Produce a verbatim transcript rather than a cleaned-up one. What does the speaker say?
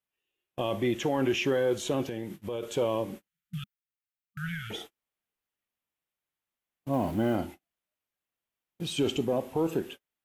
uh, be torn to shreds, something. But um, there it is. Oh man, it's just about perfect.